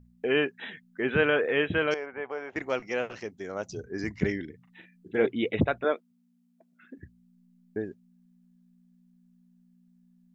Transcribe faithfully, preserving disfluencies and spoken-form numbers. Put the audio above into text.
Eh, eso, es lo, eso es lo que te puede decir cualquier argentino, macho. Es increíble. Pero, y está todo...